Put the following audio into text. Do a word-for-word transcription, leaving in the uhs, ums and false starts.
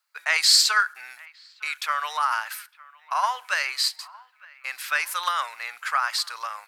a certain eternal life, all based in faith alone, in Christ alone.